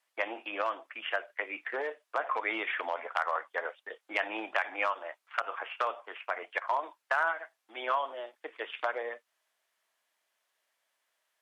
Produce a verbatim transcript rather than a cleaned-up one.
یعنی ایران پیش از اریتره و کره شمالی قرار گرفته، یعنی در میان صد و هشتاد کشور جهان، در میان سه کشور